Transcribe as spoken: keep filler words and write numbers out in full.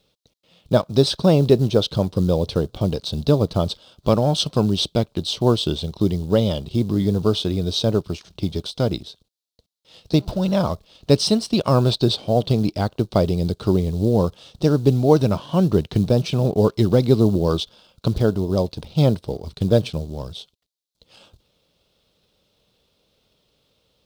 Now, this claim didn't just come from military pundits and dilettantes, but also from respected sources, including RAND, Hebrew University, and the Center for Strategic Studies. They point out that since the armistice halting the active fighting in the Korean War, there have been more than a hundred conventional or irregular wars compared to a relative handful of conventional wars.